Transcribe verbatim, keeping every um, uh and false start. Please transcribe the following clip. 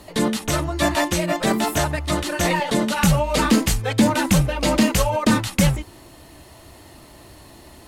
Todo el mundo la quiere, pero tú sabes controlar. Ella es jugadora, de corazón demoledora.